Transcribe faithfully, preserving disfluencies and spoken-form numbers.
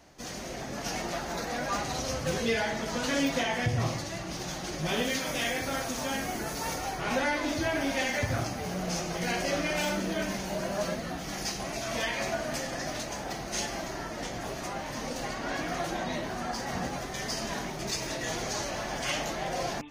మీరు అక్కడ కూర్చోండి, మీకు తేగేస్తాం. మళ్ళీ మీకు తేగేస్తాం. కూర్చోండి, అందరూ అక్కడ కూర్చోండి, మీకు తేగేస్తాం. ఇక్కడ అత్యంత కూర్చోండి.